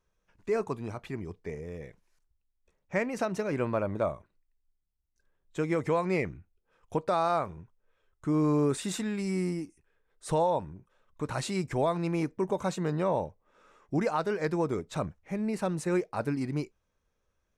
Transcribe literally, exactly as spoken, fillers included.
때였거든요. 하필이면 요때. 해미 삼 세가 이런 말합니다. 저기요 교황님, 그 땅 그 시실리 섬 그 다시 교황님이 뿔꺽하시면요, 우리 아들 에드워드, 참 헨리 삼 세의 아들 이름이